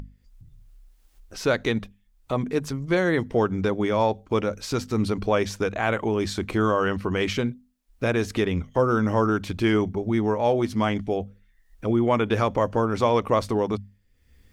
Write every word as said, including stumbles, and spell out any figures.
Second, um, it's very important that we all put uh, systems in place that adequately secure our information. That is getting harder and harder to do, but we were always mindful, and we wanted to help our partners all across the world